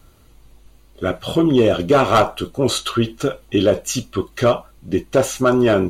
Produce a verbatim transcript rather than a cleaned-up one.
La première Garratt construite est la type K des Tasmanian